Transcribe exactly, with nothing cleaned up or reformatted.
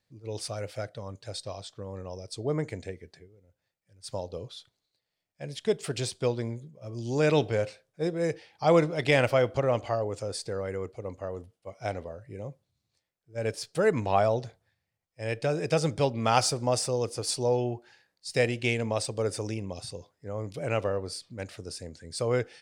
little side effect on testosterone and all that. So women can take it too in a, in a small dose. And it's good for just building a little bit. I would, again, if I would put it on par with a steroid, I would put it on par with Anavar, you know, that it's very mild and it does, it doesn't build massive muscle. It's a slow, steady gain of muscle, but it's a lean muscle, you know, and Anavar was meant for the same thing. So it,